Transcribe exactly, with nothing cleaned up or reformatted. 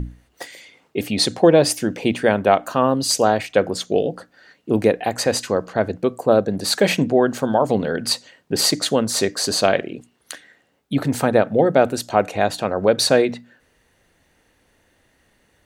If you support us through patreon.com slash Douglas Wolk, you'll get access to our private book club and discussion board for Marvel nerds, the six one six Society. You can find out more about this podcast on our website,